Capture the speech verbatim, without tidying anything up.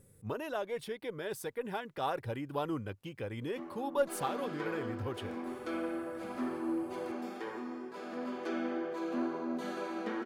મને લાગે છે કે મેં સેકન્ડ હેન્ડ કાર ખરીદવાનું નક્કી કરીને ખૂબ જ સારો નિર્ણય લીધો છે.